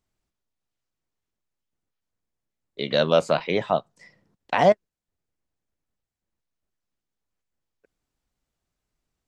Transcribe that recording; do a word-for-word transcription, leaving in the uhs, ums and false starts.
إجابة صحيحة. تعال.